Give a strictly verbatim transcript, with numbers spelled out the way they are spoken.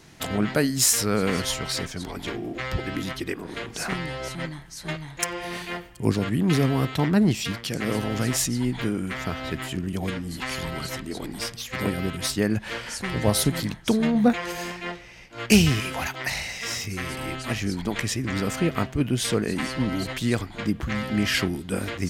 On le païsse euh, sur C F M Radio pour des musiques et des mondes. Aujourd'hui, nous avons un temps magnifique, alors on va essayer de... Enfin, c'est de l'ironie, excusez-moi, c'est de l'ironie, il suffit de regarder le ciel pour voir ce qu'il tombe. Et voilà, c'est... Moi, je vais donc essayer de vous offrir un peu de soleil, ou au pire, des pluies mais chaudes, des